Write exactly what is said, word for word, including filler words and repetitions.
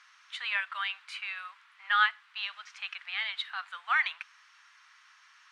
actually are going to not be able to take advantage of the learning.